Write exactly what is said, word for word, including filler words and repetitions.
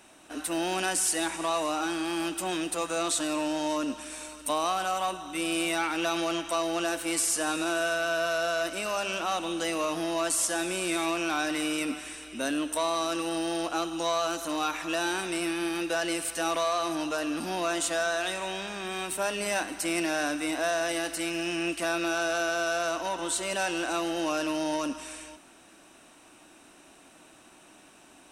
تَأْتُونَ السِّحْرَ وَأَنتُمْ تُبْصِرُونَ قَالَ رَبِّي يَعْلَمُ الْقَوْلَ فِي السَّمَاءِ وَالْأَرْضِ وَهُوَ السَّمِيعُ الْعَلِيمُ بَلْ قَالُوا أَضْغَاثُ أَحْلَامٍ بَلِ افْتَرَاهُ بَلْ هُوَ شَاعِرٌ فَلْيَأْتِنَا بِآيَةٍ كَمَا أُرْسِلَ الْأَوَّلُونَ